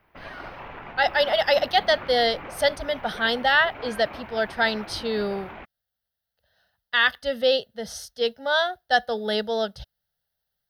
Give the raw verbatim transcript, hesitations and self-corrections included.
I, I, I get that the sentiment behind that is that people are trying to activate the stigma that the label of